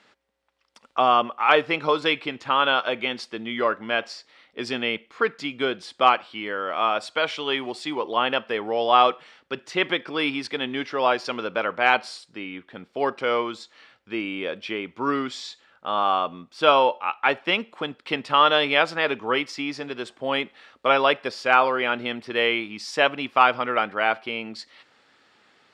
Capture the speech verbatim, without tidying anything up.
Um, I think Jose Quintana against the New York Mets is in a pretty good spot here, uh, especially we'll see what lineup they roll out, but typically he's going to neutralize some of the better bats, the Confortos, the uh, Jay Bruce. Um, so I think Quintana, he hasn't had a great season to this point, but I like the salary on him today. He's seventy-five hundred on DraftKings.